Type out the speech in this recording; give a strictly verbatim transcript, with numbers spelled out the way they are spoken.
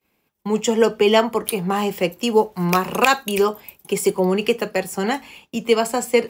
Muchos lo pelan porque es más efectivo, más rápido que se comunique esta persona y te vas a hacer